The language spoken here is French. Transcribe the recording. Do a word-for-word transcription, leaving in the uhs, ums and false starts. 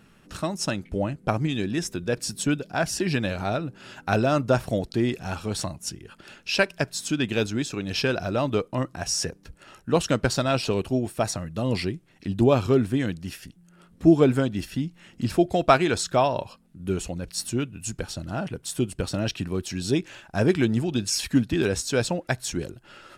trente-cinq points parmi une liste d'aptitudes assez générales allant d'affronter à ressentir. Chaque aptitude est graduée sur une échelle allant de un à sept. Lorsqu'un personnage se retrouve face à un danger, il doit relever un défi. Pour relever un défi, il faut comparer le score de son aptitude du personnage, l'aptitude du personnage qu'il va utiliser, avec le niveau de difficulté de la situation actuelle.